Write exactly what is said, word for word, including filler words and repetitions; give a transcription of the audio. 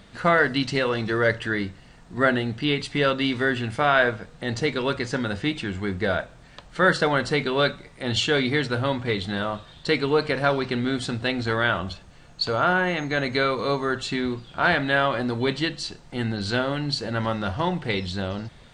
car detailing directory running P H P L D version five and take a look at some of the features we've got. First, I want to take a look and show you, here's the home page now, take a look at how we can move some things around. So I am going to go over to, I am now in the widgets in the zones, and I'm on the home page zone.